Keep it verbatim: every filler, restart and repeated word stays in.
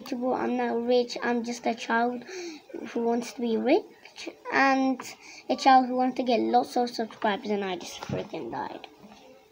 I'm not rich. I'm just a child who wants to be rich and a child who wants to get lots of subscribers, and I just freaking died.